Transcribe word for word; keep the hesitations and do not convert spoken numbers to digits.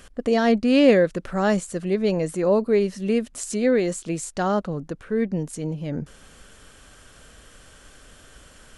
But the idea of the price of living as the Orgreaves lived seriously startled the prudence in him.